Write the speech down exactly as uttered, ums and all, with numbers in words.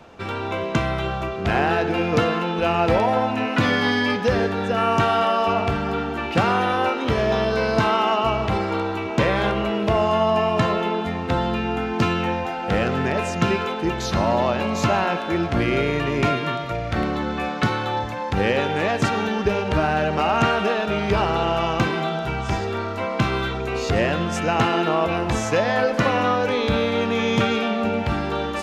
När du undrar om nu detta kan gälla en var. Hennes blick tycks ha en särskild mening. Hennes orden värmande nyans. Känslan av en självförening